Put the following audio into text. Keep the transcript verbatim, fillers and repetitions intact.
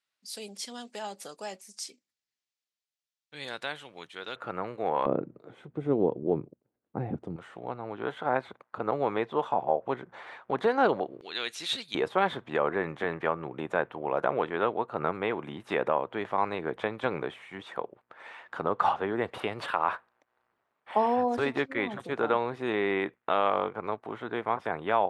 所以你千万不要责怪自己。对呀，但是我觉得可能我是不是我我，哎呀，怎么说呢？我觉得是还是可能我没做好，或者我真的我我我其实也算是比较认真、比较努力在读了，但我觉得我可能没有理解到对方那个真正的需求，可能搞得有点偏差。哦，所以就是这给出去的样子的。东西，呃，可能不是对方想要